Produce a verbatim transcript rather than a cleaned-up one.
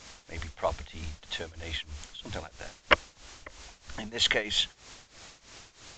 maybe property determination, something like that. In this case,